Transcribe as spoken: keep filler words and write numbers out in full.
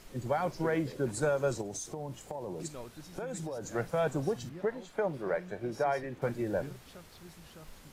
into outraged observers or staunch followers. Those words refer to which British film director who died in twenty eleven?